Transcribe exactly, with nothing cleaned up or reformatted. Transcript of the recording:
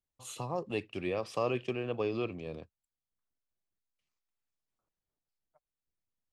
Sağ rektörü ya. Sağ rektörlerine bayılıyorum yani.